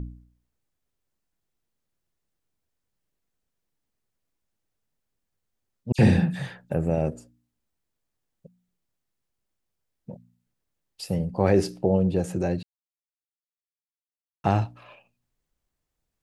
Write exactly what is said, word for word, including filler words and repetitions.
Exato. Sim, corresponde à cidade. Ah,